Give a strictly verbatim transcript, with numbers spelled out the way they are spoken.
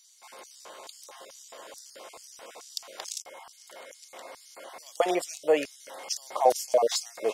When you've the cold force,